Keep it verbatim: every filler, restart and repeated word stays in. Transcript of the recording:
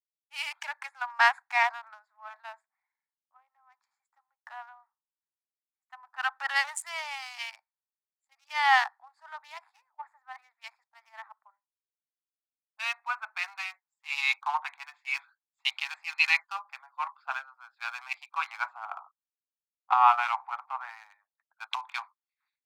Eh, creo que es lo más caro los vuelos. Uy, no manches, sí está muy caro. Está muy caro, pero ese sería un solo viaje o haces varios viajes para llegar a Japón. Eh, pues depende si cómo te quieres ir. Si quieres ir directo, que mejor pues sales desde Ciudad de México y llegas a, al aeropuerto de, de Tokio.